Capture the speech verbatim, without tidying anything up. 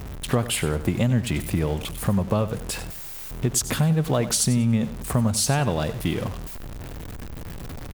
structure of the energy field from above it. It's kind of like seeing it from a satellite view.